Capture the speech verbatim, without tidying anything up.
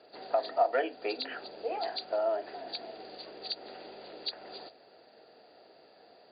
Are, are very big? Yeah. Right.